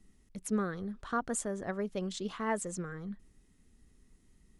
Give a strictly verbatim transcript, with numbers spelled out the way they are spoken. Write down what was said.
It's mine. Papa says everything she has is mine.